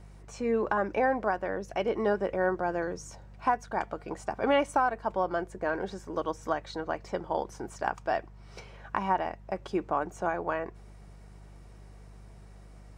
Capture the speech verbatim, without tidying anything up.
to um, Aaron Brothers. I didn't know that Aaron Brothers had scrapbooking stuff. I mean, I saw it a couple of months ago, and it was just a little selection of like Tim Holtz and stuff, but I had a, a coupon, so I went.